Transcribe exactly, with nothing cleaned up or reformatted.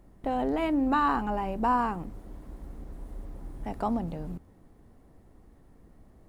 เดินเล่นบ้างอะไรบ้างแต่ก็เหมือนเดิม